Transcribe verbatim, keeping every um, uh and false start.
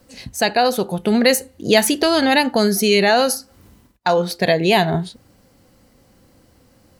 sacados sus costumbres y así todo no eran considerados australianos.